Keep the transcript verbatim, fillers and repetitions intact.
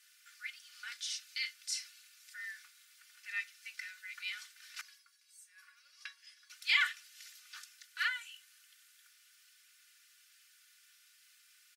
pretty much it for that I can think of right now. So, yeah. Bye.